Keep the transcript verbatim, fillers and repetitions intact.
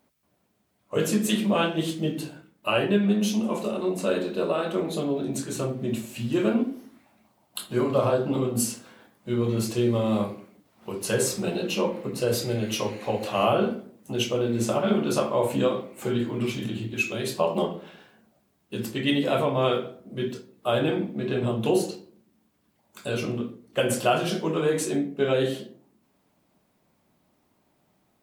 Heute sitze ich mal nicht mit einem Menschen auf der anderen Seite der Leitung, sondern insgesamt mit vieren. Wir unterhalten uns über das Thema Prozessmanager, Prozessmanager-Portal. Eine spannende Sache und deshalb auch vier völlig unterschiedliche Gesprächspartner. Jetzt beginne ich einfach mal mit einem, mit dem Herrn Durst. Er ist schon ganz klassisch unterwegs im Bereich